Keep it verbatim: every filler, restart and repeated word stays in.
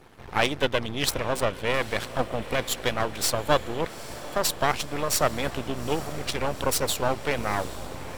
A ida da ministra Rosa Weber ao Complexo Penal de Salvador faz parte do lançamento do novo mutirão processual penal.